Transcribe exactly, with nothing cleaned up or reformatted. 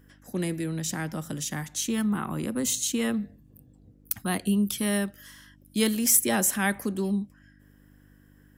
خونه بیرون شهر داخل شهر چیه، معایبش چیه و اینکه یه لیستی از هر کدوم